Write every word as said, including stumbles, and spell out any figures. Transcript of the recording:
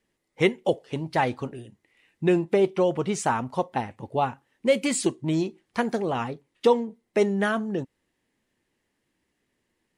เห็นอกเห็นใจคนอื่นหนึ่งเปโตรบทที่สามข้อแปดบอกว่าในที่สุดนี้ท่านทั้งหลายจงเป็นน้ำหนึ่ง